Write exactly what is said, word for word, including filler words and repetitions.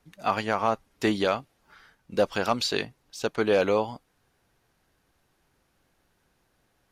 Ariaratheia, d'après Ramsay, s'appelait alors